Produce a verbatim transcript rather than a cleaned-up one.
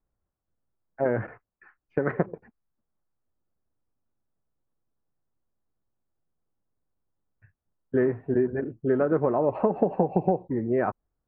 เออใช่ไหมหรือหรือหรือหรือเราจะหัวเราะแบบโอ้โหอย่างเงี้ย